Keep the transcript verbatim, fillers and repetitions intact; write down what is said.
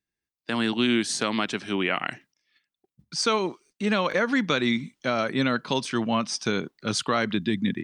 then we lose so much of who we are. So, you know, everybody uh, in our culture wants to ascribe to dignity.